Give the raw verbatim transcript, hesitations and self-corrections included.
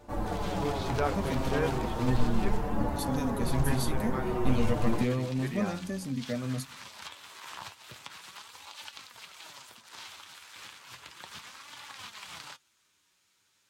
Son de educación física y nos repartió unos volantes indicándonos